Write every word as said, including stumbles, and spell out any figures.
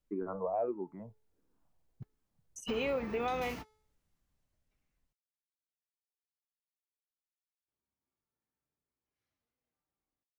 ¿Tirando algo, qué? Sí, últimamente.